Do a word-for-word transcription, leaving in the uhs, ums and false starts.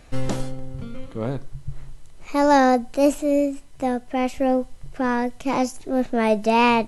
Go ahead. Hello, this is the Press Row Podcast with my dad.